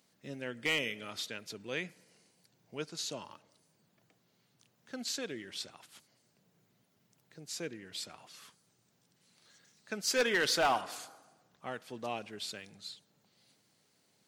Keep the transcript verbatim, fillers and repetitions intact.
in their gang, ostensibly, with a song. Consider yourself. Consider yourself. Consider yourself, Artful Dodger sings.